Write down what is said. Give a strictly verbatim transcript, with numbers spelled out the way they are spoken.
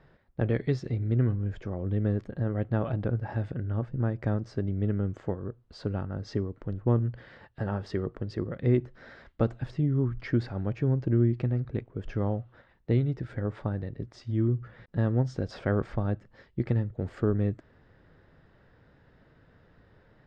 Now there is a minimum withdrawal limit, and right now I don't have enough in my account, so the minimum for Solana is zero point one and I have zero point zero eight. But after you choose how much you want to do, you can then click withdrawal. Then you need to verify that it's you, and once that's verified, you can then confirm it.